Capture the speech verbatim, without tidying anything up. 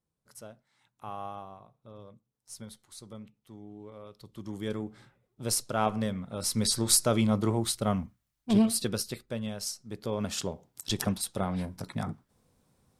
akce a svým způsobem tu, to, tu důvěru ve správném smyslu staví na druhou stranu. Že mm-hmm. prostě bez těch peněz by to nešlo. Říkám to správně, tak nějak.